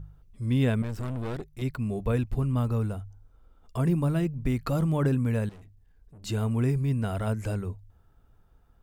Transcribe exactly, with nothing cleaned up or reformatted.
मी ॲमेझॉनवर एक mobile phone मागवला आणि मला एक बेकार मॉडेल मिळाले, ज्यामुळे मी नाराज झालो.